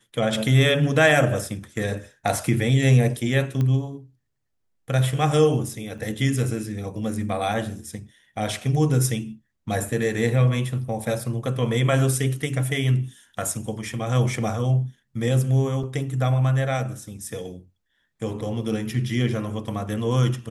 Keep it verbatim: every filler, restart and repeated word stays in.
Que eu acho que é muda a erva, assim, porque as que vendem aqui é tudo para chimarrão, assim, até diz às vezes em algumas embalagens, assim. Acho que muda, assim. Mas tererê realmente, eu confesso, eu nunca tomei, mas eu sei que tem cafeína, assim como o chimarrão. O chimarrão mesmo eu tenho que dar uma maneirada, assim, se eu eu tomo durante o dia, eu já não vou tomar de noite,